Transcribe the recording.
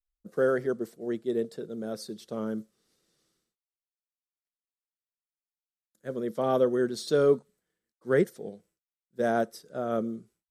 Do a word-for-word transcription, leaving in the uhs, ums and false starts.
prayer here before we get into the message time. Heavenly Father, we're just so grateful that um,